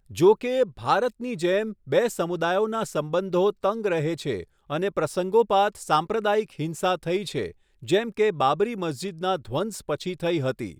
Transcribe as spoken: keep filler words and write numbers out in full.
જો કે, ભારતની જેમ, બે સમુદાયોના સંબંધો તંગ રહે છે અને પ્રસંગોપાત સાંપ્રદાયિક હિંસા થઈ છે, જેમ કે બાબરી મસ્જિદના ધ્વંસ પછી થઈ હતી.